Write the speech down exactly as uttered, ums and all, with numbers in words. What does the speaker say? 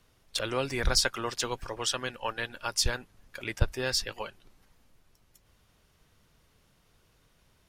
Txaloaldi errazak lortzeko proposamen honen atzean kalitatea zegoen.